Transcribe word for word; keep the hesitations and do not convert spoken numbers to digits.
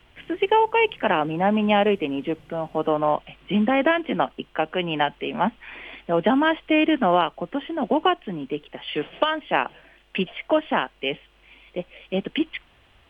つつじが丘駅から南に歩いてにじゅっぷんほどの神代団地の一角になっています。お邪魔しているのは今年のごがつにできた出版社ピチコ社です。で、えーと、ピチ